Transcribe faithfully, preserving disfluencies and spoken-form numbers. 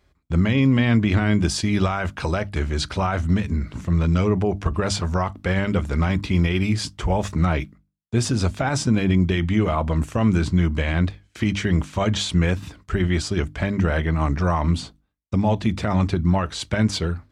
The main man behind the Sea Live collective is Clive Mitten from the notable progressive rock band of the nineteen eighties, Twelfth Night. This is a fascinating debut album from this new band, featuring Fudge Smith, previously of Pendragon, on drums, the multi-talented Mark Spencer,